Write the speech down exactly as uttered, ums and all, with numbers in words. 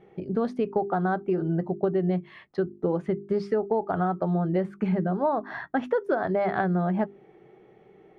どうしていこうかなっていうので、ここでね、ちょっと設定しておこうかなと思うんですけれども、まあ、一つはね、あの、ひゃく